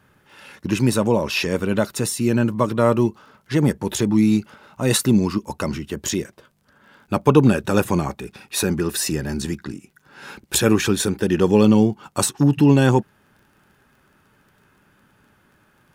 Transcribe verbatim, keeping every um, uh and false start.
Když mi zavolal šéf redakce C N N v Bagdádu, že mě potřebují a jestli můžu okamžitě přijet. Na podobné telefonáty jsem byl v C N N zvyklý. Přerušil jsem tedy dovolenou a z útulného